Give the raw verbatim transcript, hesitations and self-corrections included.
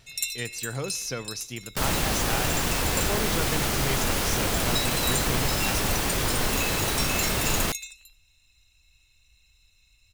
It's your host, Sober Steve, the podcast guy. Before we jump into today's episode, I want to briefly ask